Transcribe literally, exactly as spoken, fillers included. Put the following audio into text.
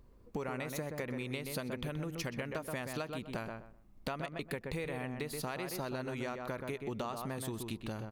ਪੁਰਾਣੇ ਸਹਿਕਰਮੀ ਨੇ ਸੰਗਠਨ ਨੂੰ ਛੱਡਣ ਦਾ ਫੈਸਲਾ ਕੀਤਾ ਤਾਂ ਮੈਂ ਇਕੱਠੇ ਰਹਿਣ ਦੇ ਸਾਰੇ ਸਾਲਾਂ ਨੂੰ ਯਾਦ ਕਰਕੇ ਉਦਾਸ ਮਹਿਸੂਸ ਕੀਤਾ।